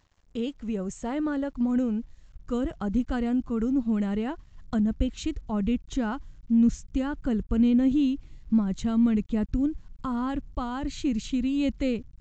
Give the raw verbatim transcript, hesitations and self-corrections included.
एक व्यवसाय मालक म्हणून, कर अधिकाऱ्यांकडून होणाऱ्या अनपेक्षित ऑडीटच्या नुसत्या कल्पनेनंही माझ्या मणक्यातून आरपार शिरशिरी येते.